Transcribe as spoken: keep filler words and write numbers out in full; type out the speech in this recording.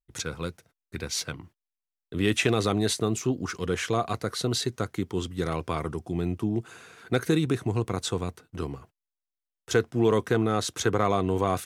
přehled, kde jsem. Většina zaměstnanců už odešla a tak jsem si taky pozbíral pár dokumentů, na kterých bych mohl pracovat doma. Před půl rokem nás přebrala nová